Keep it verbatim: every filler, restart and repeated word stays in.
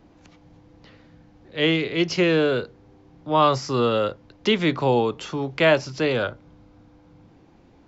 It was difficult to get there.